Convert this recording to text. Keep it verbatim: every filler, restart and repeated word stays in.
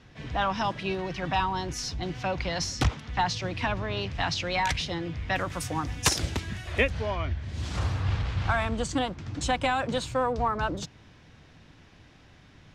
That'll help you with your balance and focus, faster recovery, faster reaction, better performance. Hit one. All right, I'm just gonna check out just for a warm-up.